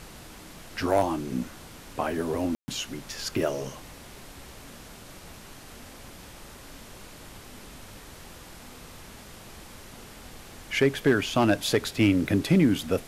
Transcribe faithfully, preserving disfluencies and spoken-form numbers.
drawn by your own sweet skill. Shakespeare's Sonnet sixteen continues the